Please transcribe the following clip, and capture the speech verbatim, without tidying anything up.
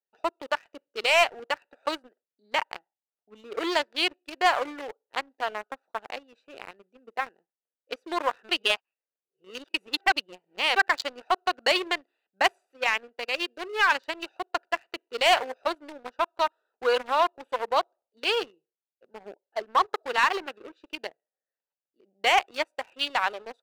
تحطه تحت ابتلاء وتحت حزن، لا. واللي يقول لك غير كده قول له انت لا تفقه اي شيء عن الدين بتاعنا. اسمه الرحمن بجاه الفيزيكا بجهنمك عشان يحطك دايما، بس يعني انت جاي الدنيا علشان يحطك تحت ابتلاء وحزن ومشقة وارهاق وصعوبات. ليه؟ ما هو المنطق والعقل ما بيقولش كده. ده يستحيل على الله